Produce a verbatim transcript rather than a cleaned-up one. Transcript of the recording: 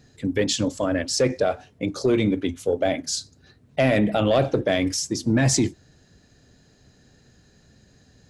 conventional finance sector, including the big four banks. And unlike the banks, this massive